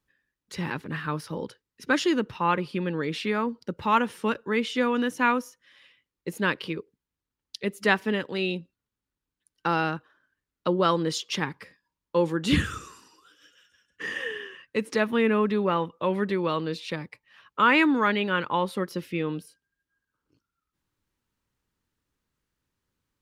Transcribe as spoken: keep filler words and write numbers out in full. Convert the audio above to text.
to have in a household, especially the paw to human ratio, the paw to foot ratio in this house. It's not cute. It's definitely uh, a wellness check overdue. It's definitely an overdue, well, overdue wellness check. I am running on all sorts of fumes.